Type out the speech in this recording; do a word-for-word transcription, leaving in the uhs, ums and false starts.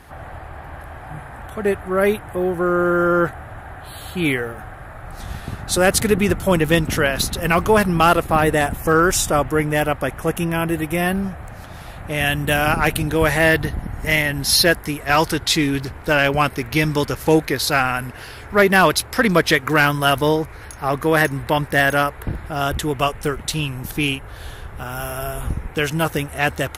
Put it right over here. So that's going to be the point of interest. And I'll go ahead and modify that first. I'll bring that up by clicking on it again. And uh, I can go ahead and set the altitude that I want the gimbal to focus on. Right now it's pretty much at ground level. I'll go ahead and bump that up uh, to about thirteen feet. Uh, there's nothing at that